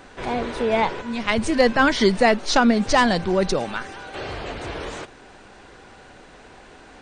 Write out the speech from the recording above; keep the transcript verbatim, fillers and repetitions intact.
感觉。你还记得当时在上面站了多久吗？